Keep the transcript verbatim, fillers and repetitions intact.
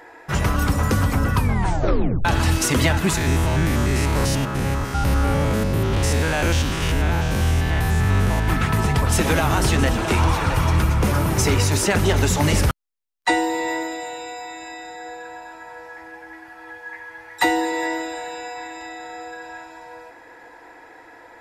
C'est bien plus... C'est de la rationalité. C'est se servir de son esprit.